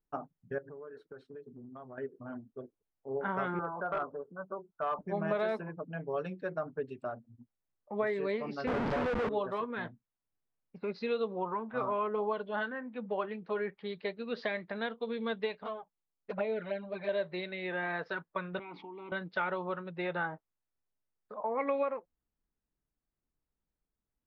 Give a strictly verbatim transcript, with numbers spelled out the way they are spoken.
हाँ, death over specialist Bumrah भाई मैं मतलब वो काफी हाँ अच्छा रहा, पर तो उसने तो काफी मैचेस बुमराह, सिर्फ अपने बॉलिंग के दम पे जिता दिए हैं। वही उससे वही तो इसी इसीलिए नजरबंद तो नहीं बोल कर रहा हूँ सकते मैं। हैं। तो इसीलिए तो बोल रहा हूँ कि हाँ ऑल ओवर जो है ना इनकी बॉलिंग थोड़ी ठीक है, क्योंकि सेंटनर को भी मैं देख रहा हूँ कि भाई रन वगैरह दे नहीं रहा है, सब पंद्रह सोलह रन चार ओवर में दे रहा है। तो ऑल ओवर